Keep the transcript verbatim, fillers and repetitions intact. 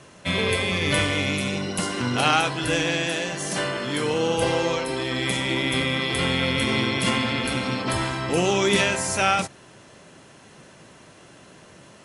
I bless your name. Oh, yes, I